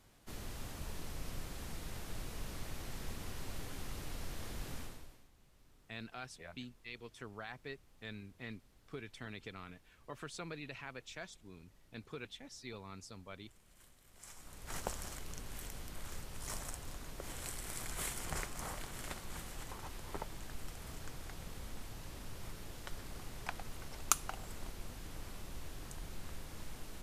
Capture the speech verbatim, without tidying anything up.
And us yeah. being able to wrap it and, and put a tourniquet on it. Or for somebody to have a chest wound and put a chest seal on somebody.